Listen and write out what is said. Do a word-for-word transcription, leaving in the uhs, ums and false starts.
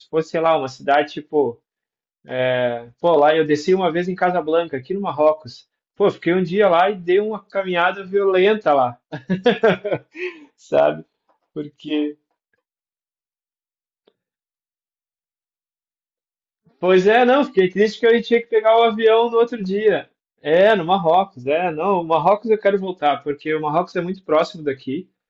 Se fosse, sei lá, uma cidade tipo. É, pô, lá eu desci uma vez em Casablanca, aqui no Marrocos. Pô, fiquei um dia lá e dei uma caminhada violenta lá. Sabe? Porque. Pois é, não, fiquei triste que eu tinha que pegar o avião no outro dia. É, no Marrocos, é, não, o Marrocos eu quero voltar, porque o Marrocos é muito próximo daqui.